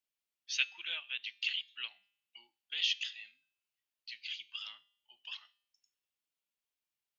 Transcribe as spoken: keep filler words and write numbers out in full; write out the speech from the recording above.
Sa couleur va du gris blanc au beige crème, du gris brun au brun.